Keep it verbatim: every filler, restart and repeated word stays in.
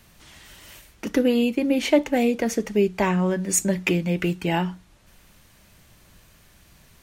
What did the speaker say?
Dydw i ddim eisiau dweud os ydw i dal yn ysmygu neu beidio.